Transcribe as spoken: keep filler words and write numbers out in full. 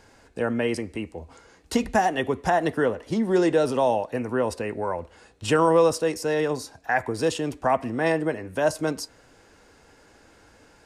They're amazing people. Teak Patnick with Patnick Realty. He really does it all in the real estate world. General real estate sales, acquisitions, property management, investments.